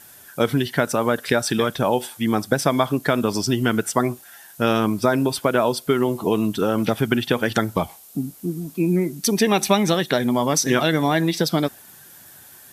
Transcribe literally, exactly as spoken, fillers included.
Öffentlichkeitsarbeit, klärst die Leute auf, wie man es besser machen kann, dass es nicht mehr mit Zwang ähm, sein muss bei der Ausbildung und ähm, dafür bin ich dir auch echt dankbar. Zum Thema Zwang sage ich gleich nochmal was. Ja. Im Allgemeinen nicht, dass man das